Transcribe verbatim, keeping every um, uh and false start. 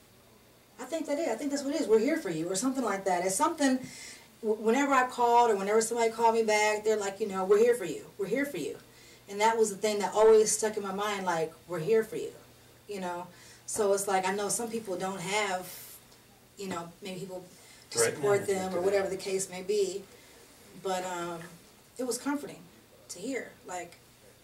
I think that is. I think that's what it is. We're here for you, or something like that. It's something. Whenever I called, or whenever somebody called me back, they're like, you know, we're here for you. We're here for you. And that was the thing that always stuck in my mind. Like, we're here for you. You know. So it's like, I know some people don't have, you know, maybe people to right. support them or whatever the case may be. But um, it was comforting to hear. Like,